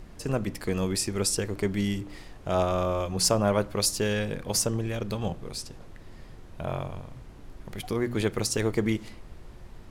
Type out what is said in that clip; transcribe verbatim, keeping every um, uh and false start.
Cena bitcoinov by si proste ako keby uh, musel narvať proste osem miliárd domov proste. Uh, to logiku, že proste ako keby